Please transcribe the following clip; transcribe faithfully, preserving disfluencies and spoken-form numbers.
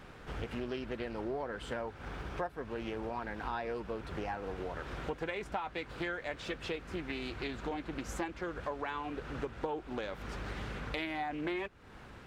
if you leave it in the water. So preferably you want an I O boat to be out of the water. Well, today's topic here at Shipshape T V is going to be centered around the boat lift. And man,